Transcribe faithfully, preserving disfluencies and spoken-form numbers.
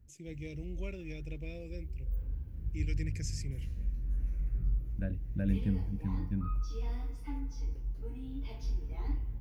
Si va a quedar un guardia atrapado dentro y lo tienes que asesinar. Dale, dale, entiendo, entiendo, entiendo.